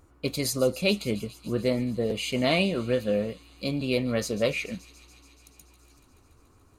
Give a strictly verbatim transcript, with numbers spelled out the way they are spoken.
It is located within the Cheyenne River Indian Reservation.